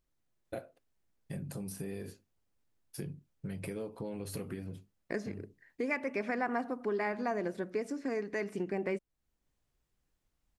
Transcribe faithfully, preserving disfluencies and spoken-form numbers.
Ah, Entonces, sí, me quedo con los tropiezos. Es- Mm. Fíjate que fue la más popular, la de los tropiezos, fue el del cincuenta y cinco.